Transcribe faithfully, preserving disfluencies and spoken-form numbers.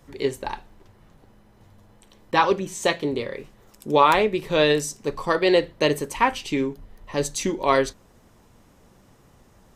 is that? That would be secondary. Why? Because the carbon that it's attached to has two R's.